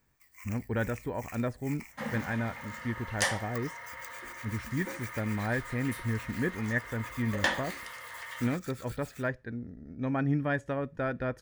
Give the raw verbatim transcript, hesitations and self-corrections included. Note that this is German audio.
Ne? Oder dass du auch andersrum, wenn einer ein Spiel total verreißt und du spielst es dann mal zähneknirschend mit und merkst beim Spielen den Spaß, ne? Dass auch das vielleicht nochmal ein Hinweis da, da, dazu